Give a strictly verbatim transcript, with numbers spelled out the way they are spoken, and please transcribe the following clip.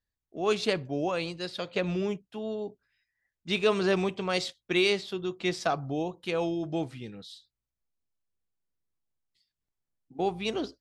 Hoje é boa ainda, só que é muito, digamos, é muito mais preço do que sabor, que é o bovinos. Bovinos